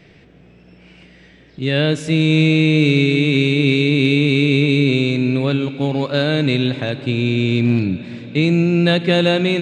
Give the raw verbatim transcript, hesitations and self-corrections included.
ياسين والقرآن الحكيم إنك لمن